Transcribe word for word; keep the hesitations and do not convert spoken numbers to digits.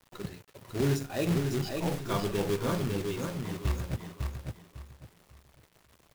Obwohl es eigentlich Aufgabe der Behörden wäre.